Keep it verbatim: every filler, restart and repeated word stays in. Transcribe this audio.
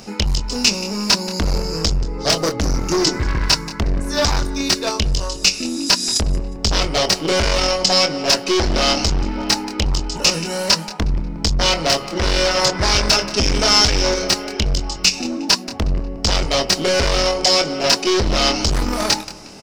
I'm a do-do. Say I get down. Man a player, man a killer. Yeah, yeah. Man a player, man a killer, yeah. Man a player, man a killer.